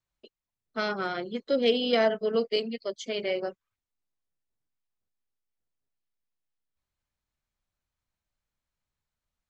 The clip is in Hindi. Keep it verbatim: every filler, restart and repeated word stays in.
हाँ हाँ, ये तो है ही यार, वो लोग देंगे तो अच्छा ही रहेगा।